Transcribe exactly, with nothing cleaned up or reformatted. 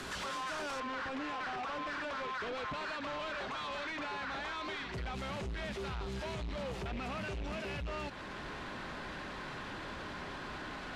Donde están las mujeres más bonitas de Miami, y la mejor fiesta, Bongo, las mejores mujeres de todo.